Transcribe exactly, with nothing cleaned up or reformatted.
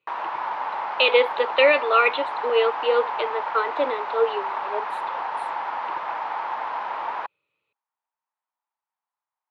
It is the third largest oil field in the continental United States.